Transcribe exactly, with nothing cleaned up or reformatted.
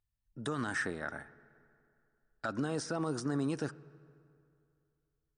До нашей эры. Одна из самых знаменитых